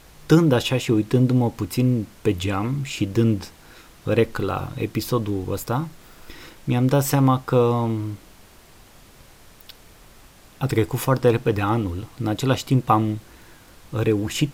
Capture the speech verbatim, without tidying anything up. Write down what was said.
stând așa și uitându-mă puțin pe geam și dând rec la episodul ăsta, mi-am dat seama că a trecut foarte repede anul. În același timp am reușit